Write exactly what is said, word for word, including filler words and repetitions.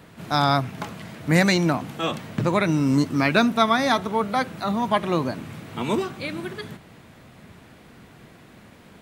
ආ මෙහෙම ඉන්නවා. ඔව්. එතකොට මැඩම් තමයි අත පොඩ්ඩක් අහම පටලව ගන්න. අමම? ඒ මොකටද?